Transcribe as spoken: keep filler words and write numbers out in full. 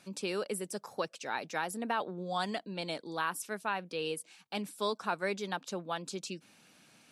And two is it's a quick dry. Dries in about one minute, lasts for five days, and full coverage in up to one to two